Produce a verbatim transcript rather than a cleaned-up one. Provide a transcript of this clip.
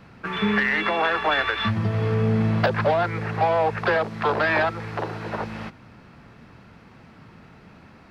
The Eagle has landed. That's one small step for man,